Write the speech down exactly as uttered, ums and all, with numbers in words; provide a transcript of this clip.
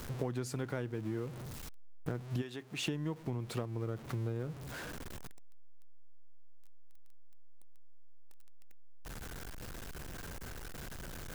hocasını kaybediyor. Ya diyecek bir şeyim yok bunun travmalar hakkında ya.